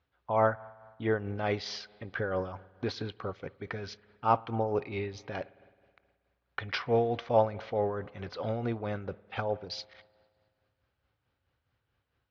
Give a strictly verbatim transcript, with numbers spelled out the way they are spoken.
R, you're nice and parallel. This is perfect because optimal is that controlled falling forward, and it's only when the pelvis